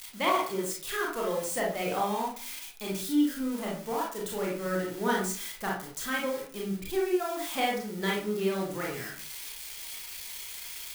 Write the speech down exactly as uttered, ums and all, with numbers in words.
"That is capital," said they all, and he who had brought the toy bird at once got the title Imperial Head Nightingale Bringer.